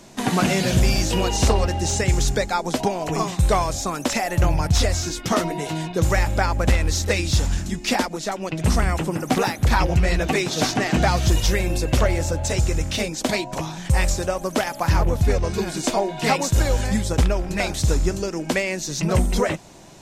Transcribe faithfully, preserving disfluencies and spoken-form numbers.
My enemies once sworded the same respect I was born with. Godson tatted on my chest is permanent. The rap Albert Anastasia. You cowards, I want the crown from the black power man of Asia. Snap out your dreams and prayers are taking the king's paper. Ask that other rapper how it feel to lose his whole gangster. Use a no-namester, your little man's is no threat.